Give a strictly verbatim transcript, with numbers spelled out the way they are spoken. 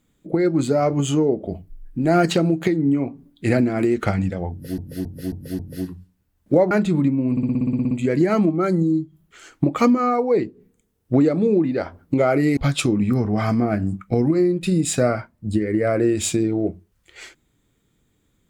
kwebuzaabuza okwo n'akyamuka ennyo era n'aleekaanira waggulu. Wabula nti buli muntu yali amumanyi. Mukama we bwe yamuwulira ng'aleepaki oluyi olw'amaanyi olw'entiisa gye yali aleeseewo.